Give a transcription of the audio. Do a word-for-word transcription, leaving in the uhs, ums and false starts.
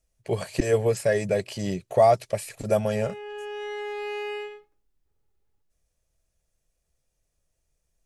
porque eu vou sair daqui quatro para cinco da manhã.